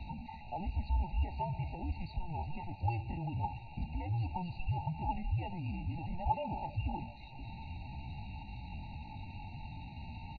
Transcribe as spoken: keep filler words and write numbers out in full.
A veces uno días antes, a veces unos días después, pero bueno, este año coincidió justo con el día de, de los enamorados, así que bueno.